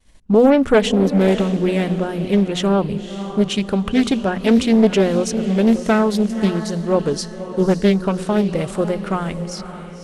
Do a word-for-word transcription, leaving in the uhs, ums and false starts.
More impression was made on Guienne by an English army, which he completed by emptying the jails of many thousand thieves and robbers who had been confined there for their crimes.